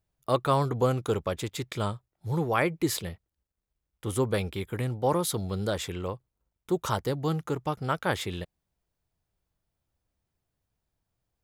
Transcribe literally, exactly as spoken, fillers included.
Account बंद करपाचें चिंतलां म्हूण वायट दिसलें. तुजो बँकेकडेन बरो संबंद आशिल्लो, तूं खातें बंद करपाक नाका आशिल्लें.